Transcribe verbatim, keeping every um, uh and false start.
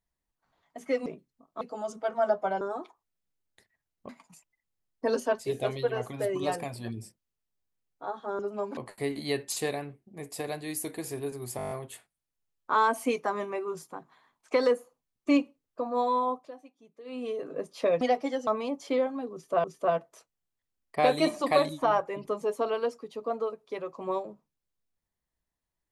Es que sí, soy como súper mala para nada de los Sí, artistas, también yo pero me acuerdo es por las especial. canciones. Ajá, los nombres. Ok, y Ed Sheeran. Ed Sheeran, yo he visto que a ustedes les gusta mucho. Ah, sí, también me gusta. Es que les, sí, como clasiquito y es chévere. Mira que yo, a mí Sheeran me gusta, me gusta harto. Creo que es Cali, súper Cali. sad, entonces solo lo escucho cuando quiero como